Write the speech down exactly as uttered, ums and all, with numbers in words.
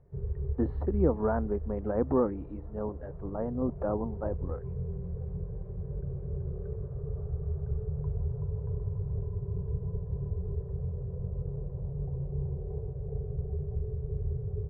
The City of Randwick main library is known as the Lionel Bowen Library.